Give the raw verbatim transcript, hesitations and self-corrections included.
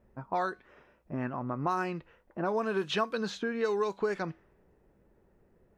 my heart and on my mind, and I wanted to jump in the studio real quick. I'm